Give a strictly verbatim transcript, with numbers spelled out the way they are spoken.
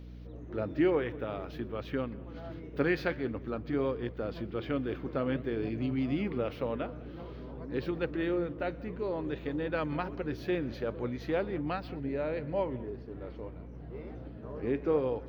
planteó esta situación, Tresa, que nos planteó esta situación de justamente de dividir la zona, es un despliegue táctico donde genera más presencia policial y más unidades móviles en la zona. Esto